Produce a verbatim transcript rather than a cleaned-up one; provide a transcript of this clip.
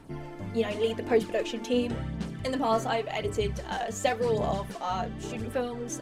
you know, lead the post-production team. In the past, I've edited uh, several of our student films